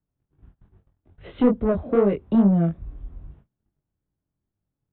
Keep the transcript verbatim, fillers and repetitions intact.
Все плохое имя.